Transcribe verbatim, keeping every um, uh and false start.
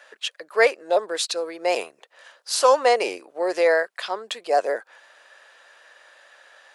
a great number still remained. So many were there come together